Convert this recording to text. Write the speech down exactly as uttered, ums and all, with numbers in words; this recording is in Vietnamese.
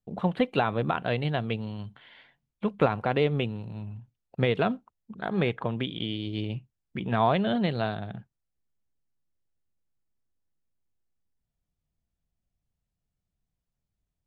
cũng không thích làm với bạn ấy, nên là mình lúc làm ca đêm mình mệt lắm, đã mệt còn bị bị nói nữa nên là